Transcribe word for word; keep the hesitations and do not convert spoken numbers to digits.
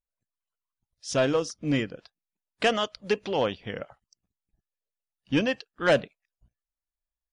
Silos needed. Cannot deploy here. Unit ready.